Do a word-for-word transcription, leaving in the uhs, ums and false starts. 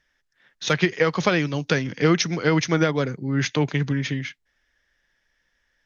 Só que é o que eu falei, eu não tenho. Eu te, eu te mandei agora os tokens bonitinhos.